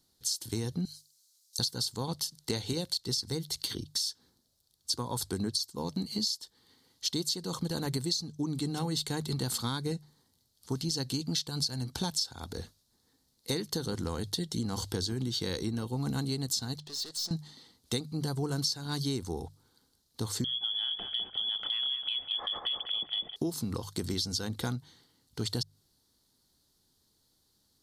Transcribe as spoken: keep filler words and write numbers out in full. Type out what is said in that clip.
werden, dass das Wort »der Herd des Weltkriegs« zwar oft benutzt worden ist, stets jedoch mit einer gewissen Ungenauigkeit in der Frage, wo dieser Gegenstand seinen Platz habe. Ältere Leute, die noch persönliche Erinnerungen an jene Zeit besitzen, denken da wohl an Sarajevo, doch für Ofenloch gewesen sein kann, durch das